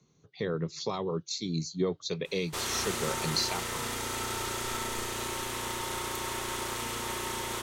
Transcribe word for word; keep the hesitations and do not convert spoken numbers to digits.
prepared of flour, cheese, yolks of eggs, sugar, and saffron.